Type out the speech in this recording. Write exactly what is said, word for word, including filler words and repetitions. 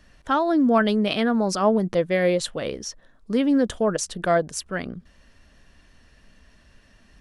Following morning, the animals all went their various ways, leaving the tortoise to guard the spring.